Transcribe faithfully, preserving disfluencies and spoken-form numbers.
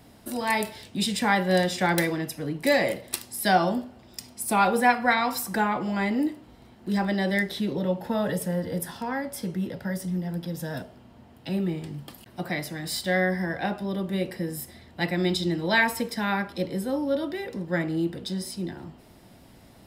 like, you should try the strawberry one. It's really good. So, saw it was at Ralph's, got one. We have another cute little quote. It says, it's hard to beat a person who never gives up. Amen. Okay, so we're gonna stir her up a little bit because, like I mentioned in the last TikTok, it is a little bit runny, but just, you know,